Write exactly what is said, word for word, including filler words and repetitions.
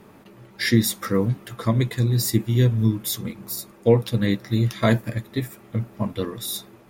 She is prone to comically severe mood swings, alternately hyperactive and ponderous.